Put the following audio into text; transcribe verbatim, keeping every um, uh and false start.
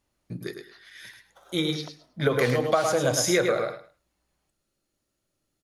Y lo que no pasa en la sierra.